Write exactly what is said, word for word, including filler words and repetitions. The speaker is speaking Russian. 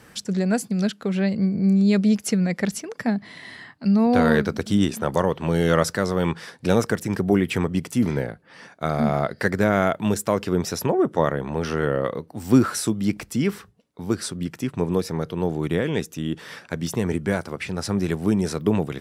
что для нас немножко уже не объективная картинка. Но... Да, это так и есть, наоборот. Мы рассказываем... Для нас картинка более чем объективная. Mm. Когда мы сталкиваемся с новой парой, мы же в их субъектив... в их субъектив мы вносим эту новую реальность и объясняем: ребята, вообще на самом деле вы не задумывались,